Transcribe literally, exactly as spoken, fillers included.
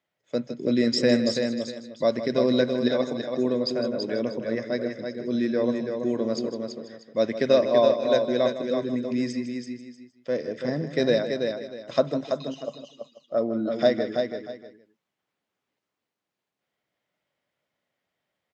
فانت تقول لي انسان مثلا، بعد كده اقول لك ليه علاقه بالكوره مثلا او ليه علاقه باي حاجه، تقول لي ليه علاقه بالكوره مثلا، بعد كده اه اقول لك بيلعب في الدوري الانجليزي. فا- فاهم كده يعني لحد ما لحد ما او الحاجه دي.